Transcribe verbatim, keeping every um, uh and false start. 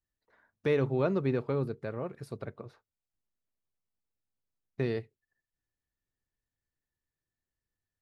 Pero jugando videojuegos de terror es otra cosa. Sí,